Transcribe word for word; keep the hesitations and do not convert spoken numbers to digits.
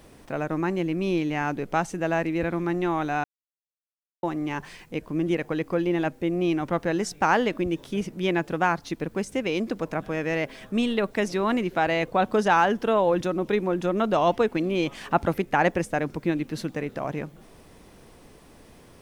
tra la Romagna e l'Emilia, a due passi dalla Riviera Romagnola e come dire con le colline l'Appennino proprio alle spalle, quindi chi viene a trovarci per questo evento potrà poi avere mille occasioni di fare qualcos'altro o il giorno prima o il giorno dopo e quindi approfittare per stare un pochino di più sul territorio.